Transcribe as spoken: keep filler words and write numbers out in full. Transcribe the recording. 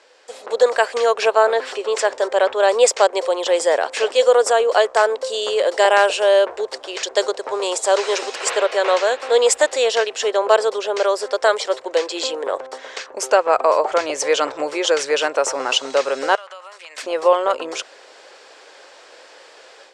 W budynkach nieogrzewanych, w piwnicach temperatura nie spadnie poniżej zera. Wszelkiego rodzaju altanki, garaże, budki czy tego typu miejsca, również budki styropianowe, no niestety jeżeli przyjdą bardzo duże mrozy, to tam w środku będzie zimno. Ustawa o ochronie zwierząt mówi, że zwierzęta są naszym dobrem narodowym, więc nie wolno im